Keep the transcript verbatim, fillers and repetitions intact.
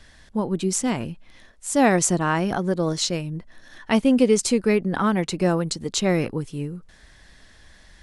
"What would you say?" "Sir," said I, a little ashamed, "I think it is too great an honour to go into the chariot with you."